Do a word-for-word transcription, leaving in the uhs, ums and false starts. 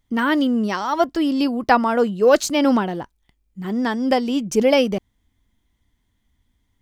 ನಾನ್ ಇನ್ಯಾವತ್ತೂ ಇಲ್ಲಿ ಊಟ ಮಾಡೋ ಯೋಚ್ನೆನೂ ಮಾಡಲ್ಲ. ನನ್ ಅನ್ನದಲ್ಲಿ ಜಿರಳೆ ಇದೆ.